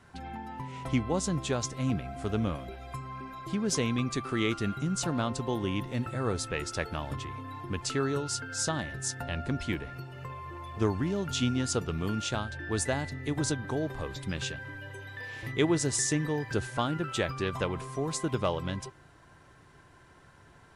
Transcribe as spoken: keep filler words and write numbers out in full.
He wasn't just aiming for the moon. He was aiming to create an insurmountable lead in aerospace technology, materials, science, and computing. The real genius of the moonshot was that it was a goalpost mission. It was a single, defined objective that would force the development